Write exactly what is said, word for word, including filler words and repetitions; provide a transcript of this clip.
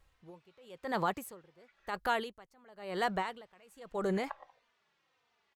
உன்கிட்ட எத்தனை வாட்டி சொல்றது, தக்காளி பச்சை மிளகாய் எல்லாம் பேக்ல கடைசியா போடுன்னு.